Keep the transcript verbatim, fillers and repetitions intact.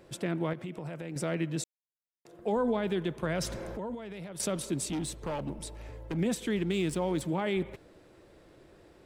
understand why people have anxiety disorder, or why they're depressed, or why they have substance use problems. The mystery to me is always why